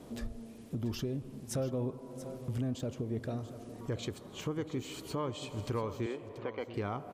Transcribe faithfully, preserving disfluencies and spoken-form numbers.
duszy, całego wnętrza człowieka. Jak się człowiek już w coś wdroży, tak jak ja,